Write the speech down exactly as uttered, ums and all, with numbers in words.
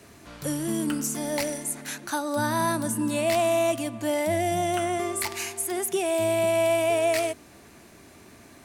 Үнсіз қаламыз неге біз